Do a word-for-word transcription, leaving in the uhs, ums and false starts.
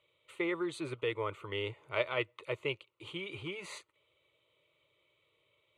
Favors is a big one for me. I I, I think he he's